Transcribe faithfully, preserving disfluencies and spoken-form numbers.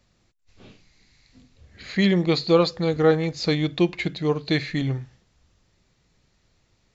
фильм государственная граница ютуб четвертый фильм